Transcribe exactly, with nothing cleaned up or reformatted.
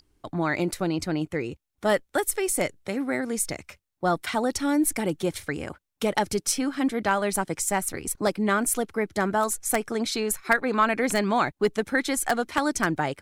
more in twenty twenty-three. But let's face it, they rarely stick. Well, Peloton's got a gift for you. Get up to two hundred dollars off accessories like non-slip grip dumbbells, cycling shoes, heart rate monitors, and more with the purchase of a Peloton bike